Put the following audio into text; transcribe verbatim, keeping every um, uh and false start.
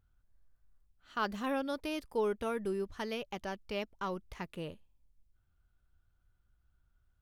সাধাৰণতে ক'ৰ্টৰ দুয়োফালে এটা টেপ আউট থাকে।